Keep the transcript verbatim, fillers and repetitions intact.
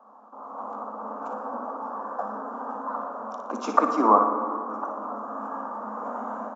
ты Чикатило.